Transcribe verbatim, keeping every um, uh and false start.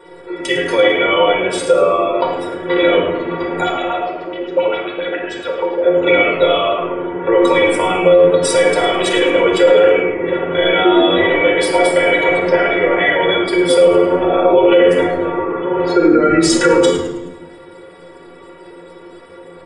keep it clean though, and just uh, you know, uh, you know, uh, real clean fun, but at the same time, just getting to know each other, and, and uh, you know, maybe somebody's family comes to town, you go hang out with them too. So uh, a little bit of everything. So uh, East Coast.